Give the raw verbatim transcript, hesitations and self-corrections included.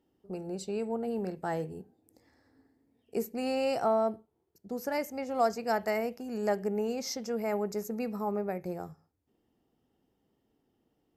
मिलनी चाहिए वो नहीं मिल पाएगी। इसलिए दूसरा इसमें जो लॉजिक आता है कि लग्नेश जो है वो जैसे भी भाव में बैठेगा